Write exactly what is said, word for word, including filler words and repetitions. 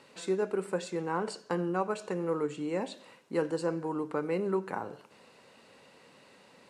de professionals en noves tecnologies i el desenvolupament local.